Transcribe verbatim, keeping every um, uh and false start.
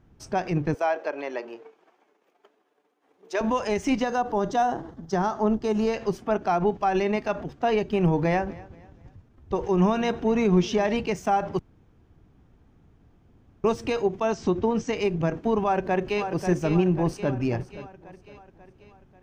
उसका इंतज़ार करने लगी। जब वो ऐसी जगह पहुंचा जहां उनके लिए उस पर काबू पा लेने का पुख्ता यकीन हो गया, तो उन्होंने पूरी होशियारी के साथ उसके ऊपर सुतून से एक भरपूर वार करके उसे ज़मीन बोस कर दिया।